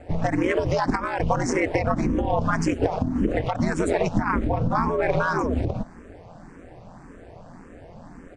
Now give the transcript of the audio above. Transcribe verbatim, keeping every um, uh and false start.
terminemos de acabar con ese terrorismo machista. El Partido Socialista, cuando ha gobernado